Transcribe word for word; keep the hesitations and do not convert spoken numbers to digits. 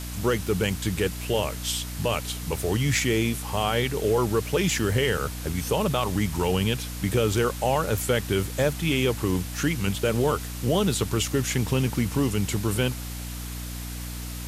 Break the bank to get plugs. But before you shave, hide, or replace your hair, have you thought about regrowing it? Because there are effective F D A-approved treatments that work. One is a prescription clinically proven to prevent